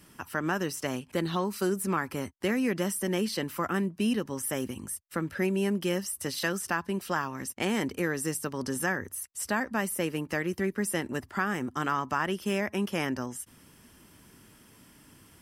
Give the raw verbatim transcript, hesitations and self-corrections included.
for Mother's Day, then Whole Foods Market. They're your destination for unbeatable savings. From premium gifts to show-stopping flowers and irresistible desserts. Start by saving thirty-three percent with Prime on all body care and candles.